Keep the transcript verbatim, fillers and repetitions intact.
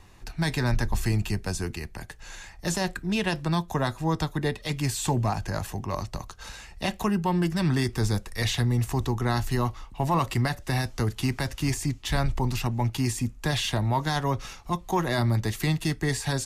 Megjelentek a fényképezőgépek. Ezek méretben akkorák voltak, hogy egy egész szobát elfoglaltak. Ekkoriban még nem létezett eseményfotográfia, ha valaki megtehette, hogy képet készítsen, pontosabban készítessen magáról, akkor elment egy fényképészhez,